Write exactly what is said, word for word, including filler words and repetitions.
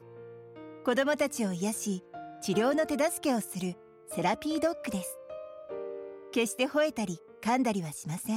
子どもたちを癒し、治療の手助けをするセラピードッグです。決して吠えたり噛んだりはしません。